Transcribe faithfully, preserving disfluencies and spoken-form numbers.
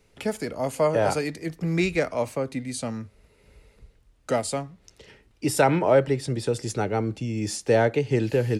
Kæft et offer. Ja. Altså et, et mega offer, de ligesom gør sig. I samme øjeblik, som vi så også lige snakker om, de stærke helte og